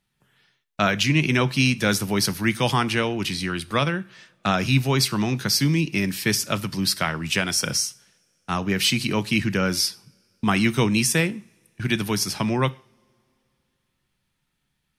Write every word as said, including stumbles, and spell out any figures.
Uh, Junya Inoki does the voice of Riko Hanjo, which is Yuri's brother. Uh, he voiced Ramon Kasumi in Fist of the Blue Sky Regenesis. Uh, we have Shiki Oki, who does Mayuko Nisei, who did the voice of Hamura